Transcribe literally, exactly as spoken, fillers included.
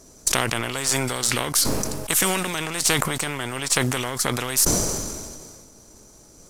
start analyzing those logs. If you want to manually check, we can manually check the logs, otherwise